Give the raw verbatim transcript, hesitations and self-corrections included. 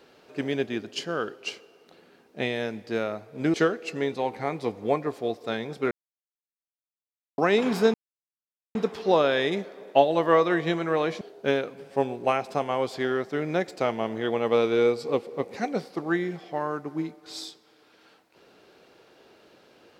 community of the church. And uh, new church means all kinds of wonderful things, but it brings into play all of our other human relations uh, from last time I was here through next time I'm here, whenever that is, of, of kind of three hard weeks.